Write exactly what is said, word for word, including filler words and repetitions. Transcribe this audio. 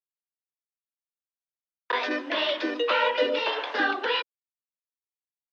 Makes everything so